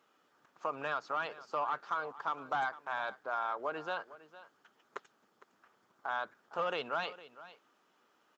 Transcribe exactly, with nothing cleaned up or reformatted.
from Nels, right? So I can come back at uh, what is that? At thirteen, right?